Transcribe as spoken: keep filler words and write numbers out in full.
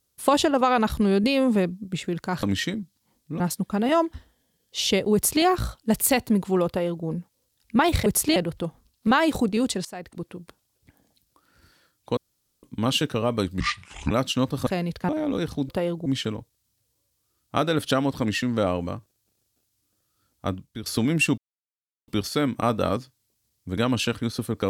בסופו של דבר אנחנו יודעים, ובשביל כך... חמישים? נכנסנו כאן היום, שהוא הצליח לצאת מגבולות הארגון. מה הוא הצליח אותו? מה הייחודיות של סייד קוטוב? מה שקרה בתחילת שנות החמישים, לא היה לו ייחוד משלו. עד אלף תשע מאות חמישים וארבע, הפרסומים שהוא פרסם עד אז, וגם השייך יוסף אל-קרדאווי,